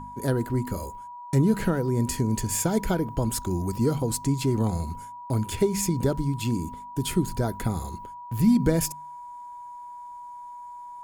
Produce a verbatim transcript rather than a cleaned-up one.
Eric Rico, and you're currently in tune to Psychotic Bump School with your host D J Rome on K C W G the truth dot com, the best